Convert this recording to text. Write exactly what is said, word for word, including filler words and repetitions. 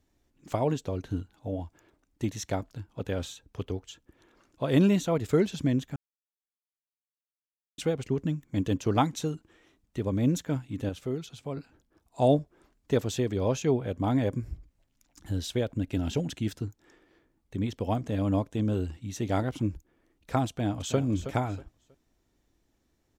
faglig stolthed over det, de skabte og deres produkt. Og endelig så var de følelsesmennesker. En svær beslutning, men den tog lang tid. Det var mennesker i deres følelsesvold, og derfor ser vi også jo, at mange af dem havde svært med generationsskiftet. Det mest berømte er jo nok det med I C Jacobsen, Carlsberg og sønnen Karl.